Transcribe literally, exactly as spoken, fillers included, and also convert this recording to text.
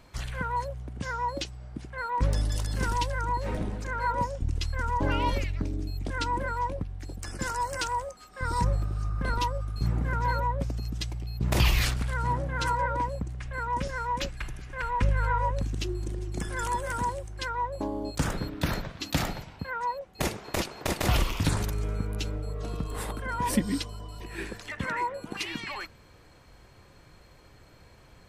Sini.